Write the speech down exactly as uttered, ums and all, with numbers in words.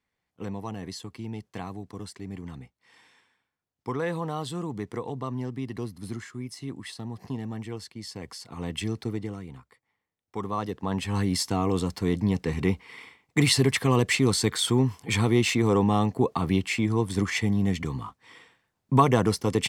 lemované vysokými, trávou porostlými dunami. Podle jeho názoru by pro oba měl být dost vzrušující už samotný nemanželský sex, ale Jill to viděla jinak. Podvádět manžela jí stálo za to jedině tehdy, když se dočkala lepšího sexu, žhavějšího románku a většího vzrušení než doma. Bada dostatečně